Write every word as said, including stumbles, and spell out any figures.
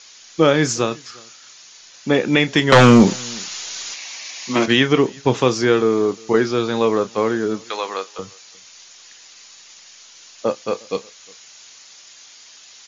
Ah, exato. Nem, nem tinham vidro para fazer uh, coisas em laboratório. De laboratório. Uh, uh, uh.